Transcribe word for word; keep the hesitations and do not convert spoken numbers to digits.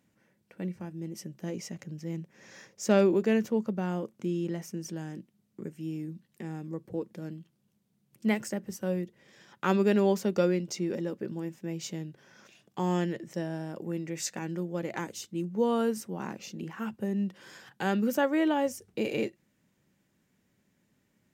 twenty-five minutes and thirty seconds in. So we're going to talk about the lessons learned review um, report done next episode. And we're going to also go into a little bit more information on the Windrush scandal, what it actually was, what actually happened. Um, because I realised it, it